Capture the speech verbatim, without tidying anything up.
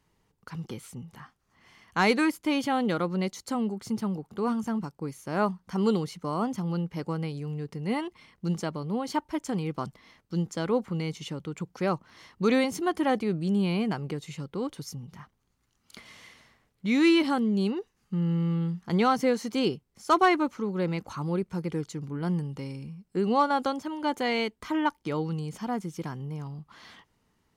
함께했습니다. 아이돌 스테이션 여러분의 추천곡 신청곡도 항상 받고 있어요. 단문 오십 원, 장문 백 원의 이용료 드는 문자번호 샵 팔공공일 번 문자로 보내주셔도 좋고요. 무료인 스마트 라디오 미니에 남겨주셔도 좋습니다. 류희현님, 음, 안녕하세요 수디. 서바이벌 프로그램에 과몰입하게 될 줄 몰랐는데 응원하던 참가자의 탈락 여운이 사라지질 않네요.